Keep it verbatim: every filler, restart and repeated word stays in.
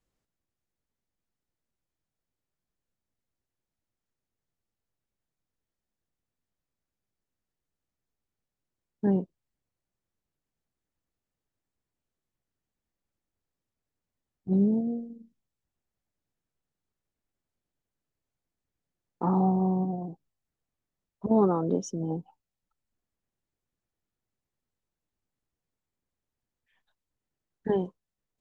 はい。うーん。ああ、そうなんですね。はい。